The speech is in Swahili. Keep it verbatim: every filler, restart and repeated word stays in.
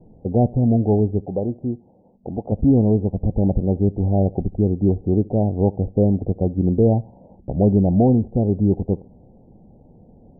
Agata, Mungu aweze kubariki. Kumbuka pia unaweza kupata matangazo yetu haya kupitia redio shirika Rock F M kutoka jijini Mbeya pamoja na Morning Star Radio kutoka